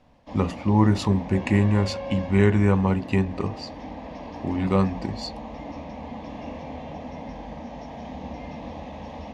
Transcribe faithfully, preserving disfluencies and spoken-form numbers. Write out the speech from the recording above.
Las flores son pequeñas y verde amarillentas, colgantes.